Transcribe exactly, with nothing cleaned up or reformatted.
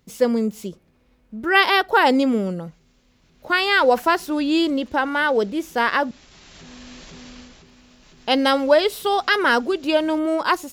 Semunti. Bra e kwa animu no. Kwan a wofa so yi nipa ma wodi sa ag enam wei so ama agudie no mu asesa